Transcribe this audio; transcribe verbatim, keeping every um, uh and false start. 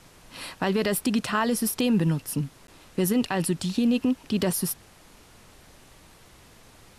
Weil wir das digitale System benutzen. Wir sind also diejenigen, die das System